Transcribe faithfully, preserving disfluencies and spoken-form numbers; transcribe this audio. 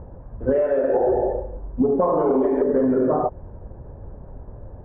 reeree ko mu formé wu nekk benn sax